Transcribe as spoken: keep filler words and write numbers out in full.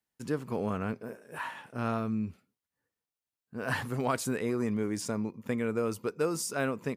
It's a difficult one. I, um, I've been watching the Alien movies, so I'm thinking of those. But those, I don't think